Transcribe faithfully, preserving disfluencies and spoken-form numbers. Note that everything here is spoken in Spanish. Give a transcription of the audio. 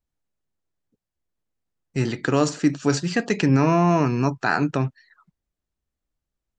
El CrossFit, pues fíjate que no, no tanto.